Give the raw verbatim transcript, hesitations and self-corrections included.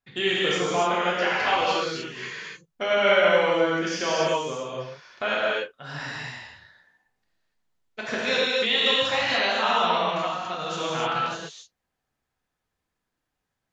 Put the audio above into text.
因为粉丝发那个假唱的视频，哎呀，我给笑死了。他，唉，那肯定别人都拍下来他了，他他能说啥？他